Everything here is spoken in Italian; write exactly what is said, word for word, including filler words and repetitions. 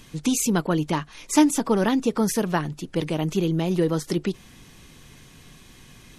Altissima qualità, senza coloranti e conservanti, per garantire il meglio ai vostri piccoli.